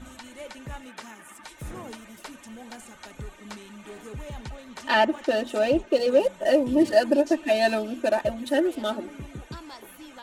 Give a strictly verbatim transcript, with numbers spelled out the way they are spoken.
عارفة شوية كلمات مش قادرة أتخيلهم بصراحة، مش عارفة اسمعهم.